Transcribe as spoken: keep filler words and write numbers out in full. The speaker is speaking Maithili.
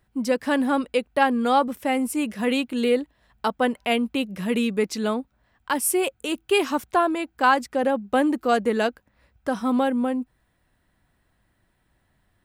जखन हम एकटा नब फैंसी घड़ीक लेल अपन एंटीक घड़ी बेचलहुँ आ से एके हफ्तामे काज करब बन्द कऽ देलक तऽ हमर मन टूटि गेल।